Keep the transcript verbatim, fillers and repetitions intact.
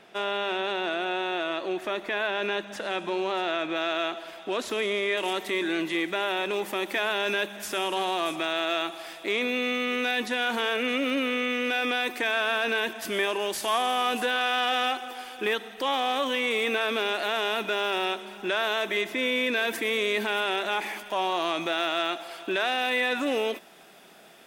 فكانت أبوابا وسيرت الجبال فكانت سرابا إن جهنم كانت مرصادا للطاغين مآبا لابثين فيها أحقابا لا يذوق